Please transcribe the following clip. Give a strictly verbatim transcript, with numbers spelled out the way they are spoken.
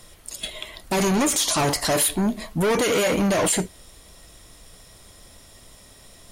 Bei den Luftstreitkräften wurde er in der Offizier